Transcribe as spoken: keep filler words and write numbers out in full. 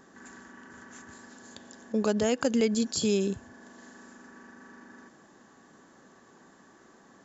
угадайка для детей